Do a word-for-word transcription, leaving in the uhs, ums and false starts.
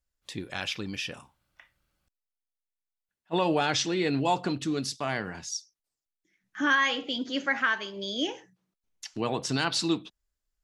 to Ashley Michelle. Hello, Ashley, and welcome to Inspire Us. Hi, thank you for having me. Well, it's an absolute